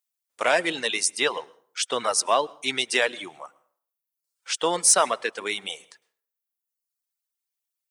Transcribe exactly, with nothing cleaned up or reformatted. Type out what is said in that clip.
Правильно ли сделал, что назвал имя Диальюма? Что он сам от этого имеет?